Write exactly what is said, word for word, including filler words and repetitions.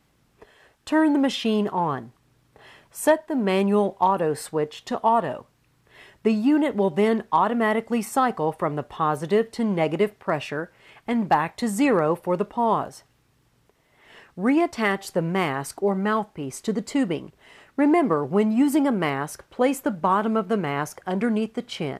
Turn the machine on. Set the manual auto switch to auto. The unit will then automatically cycle from the positive to negative pressure and back to zero for the pause. Reattach the mask or mouthpiece to the tubing. Remember, when using a mask, place the bottom of the mask underneath the chin